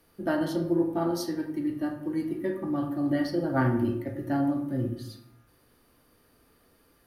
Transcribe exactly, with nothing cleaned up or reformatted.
Va desenvolupar la seva activitat política com a alcaldessa de Bangui, capital del país.